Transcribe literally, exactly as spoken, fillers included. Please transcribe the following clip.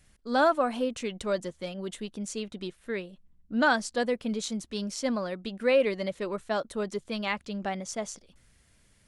Love or hatred towards a thing which we conceive to be free must, other conditions being similar, be greater than if it were felt towards a thing acting by necessity.